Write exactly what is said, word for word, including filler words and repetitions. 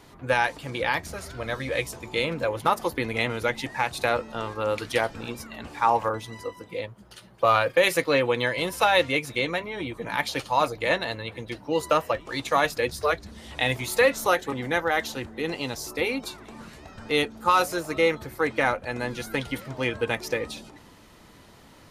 that can be accessed whenever you exit the game. That was not supposed to be in the game. It was actually patched out of uh, the Japanese and PAL versions of the game. But basically, when you're inside the exit game menu, you can actually pause again, and then you can do cool stuff like retry, stage select. And if you stage select when you've never actually been in a stage, it causes the game to freak out and then just think you've completed the next stage.